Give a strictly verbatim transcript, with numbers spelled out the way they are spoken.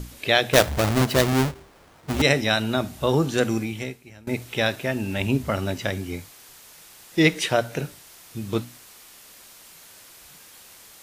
क्या क्या पढ़ना चाहिए, यह जानना बहुत ज़रूरी है कि हमें क्या क्या नहीं पढ़ना चाहिए। एक छात्र बुद्ध